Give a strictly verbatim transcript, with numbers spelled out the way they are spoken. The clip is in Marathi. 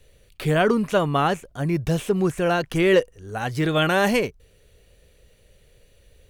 खेळाडूंचा माज आणि धसमुसळा खेळ लाजिरवाणा आहे.